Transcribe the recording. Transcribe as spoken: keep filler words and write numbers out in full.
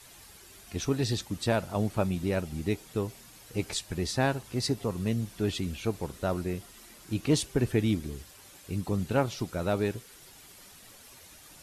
que sueles escuchar a un familiar directo expresar que ese tormento es insoportable y que es preferible encontrar su cadáver